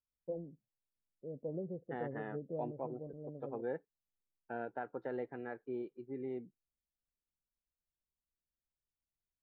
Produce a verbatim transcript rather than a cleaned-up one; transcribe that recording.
কম problem face করতে হ্যাঁ হবে, হ্যাঁ, যেহেতু কম আমরা সব প্রবলেম ফেস অনলাইনে করতে করবো। হবে। আহ, তারপর চাইলে এখানে আর কি ইজিলি